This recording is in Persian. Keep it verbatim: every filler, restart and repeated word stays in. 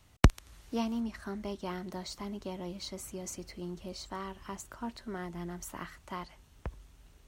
یعنی میخوام بگم داشتن گرایش سیاسی تو این کشور از کار تو معدنم سخت تره.